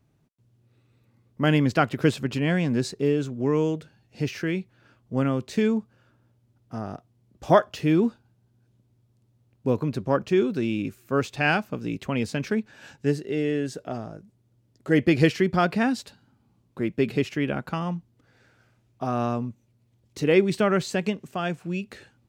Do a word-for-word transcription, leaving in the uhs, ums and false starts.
My name is Doctor Christopher Gennari, and this is World History one oh two, uh, Part two. Welcome to Part two, the first half of the twentieth century. This is uh, Great Big History podcast, great big history dot com. Um, today we start our second five-week